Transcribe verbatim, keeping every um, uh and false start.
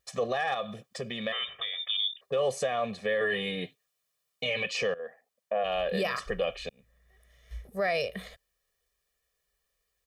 to the lab to be made still sounds very amateur uh, in yeah. its production. Right.